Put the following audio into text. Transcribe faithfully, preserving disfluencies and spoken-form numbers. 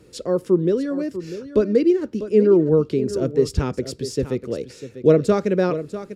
are familiar with, but maybe not the inner workings of this topic specifically. What I'm talking about